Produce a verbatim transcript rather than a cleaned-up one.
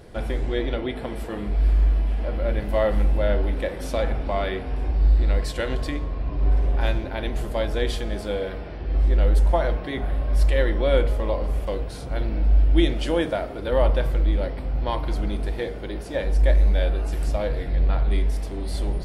I think we, you know, we come from an environment where we get excited by, you know, extremity, and and improvisation is a, you know, it's quite a big, scary word for a lot of folks, and we enjoy that. But there are definitely like markers we need to hit. But it's yeah, it's getting there that's exciting, and that leads to all sorts